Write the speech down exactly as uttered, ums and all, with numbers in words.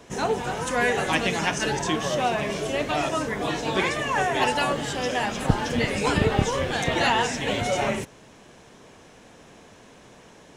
Oh, drove. I think I have to do two for show. Do you know about the Hungry one? The biggest one. Had a dance show there. Yeah.